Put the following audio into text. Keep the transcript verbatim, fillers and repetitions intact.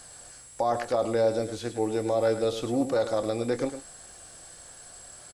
पाठ कर लिया जां किसी कोल जे महाराज दा स्वरूप है कर लैंदे। लेकिन